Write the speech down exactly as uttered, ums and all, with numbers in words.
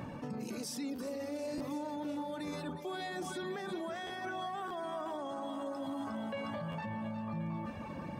Y si debo morir, pues me muero.